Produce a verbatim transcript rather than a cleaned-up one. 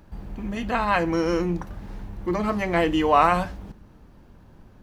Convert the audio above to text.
ไม่ได้มึงกูต้องทำยังไงดีวะ